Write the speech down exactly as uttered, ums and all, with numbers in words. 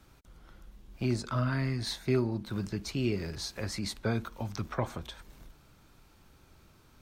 His eyes filled with the tears as he spoke of the Prophet.